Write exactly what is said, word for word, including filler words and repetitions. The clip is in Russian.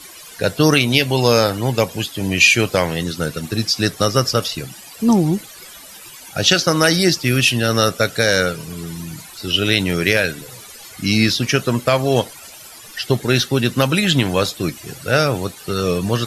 которой не было, ну, допустим, еще там, я не знаю, там тридцать лет назад совсем. Ну. А сейчас она есть, и очень она такая, к сожалению, реальная. И с учетом того, что происходит на Ближнем Востоке, да, вот может